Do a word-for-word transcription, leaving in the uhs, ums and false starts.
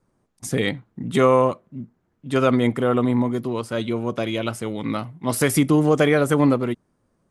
Sí, yo, yo también creo lo mismo que tú, o sea, yo votaría la segunda. No sé si tú votarías la segunda, pero